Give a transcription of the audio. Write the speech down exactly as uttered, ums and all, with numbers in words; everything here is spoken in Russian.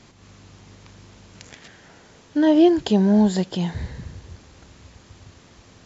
новинки музыки